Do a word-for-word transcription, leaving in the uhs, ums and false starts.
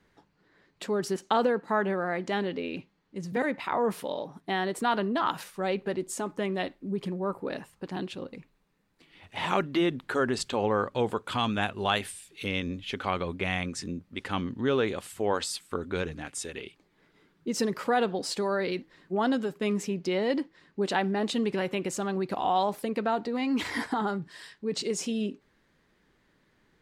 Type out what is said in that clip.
towards this other part of our identity is very powerful. And it's not enough, right? But it's something that we can work with potentially. How did Curtis Toller overcome that life in Chicago gangs and become really a force for good in that city? It's an incredible story. One of the things he did, which I mentioned because I think is something we could all think about doing, um, which is he